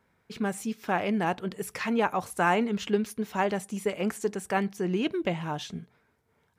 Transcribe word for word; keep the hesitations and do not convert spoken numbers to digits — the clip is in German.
massiv verändert. Und es kann ja auch sein, im schlimmsten Fall, dass diese Ängste das ganze Leben beherrschen.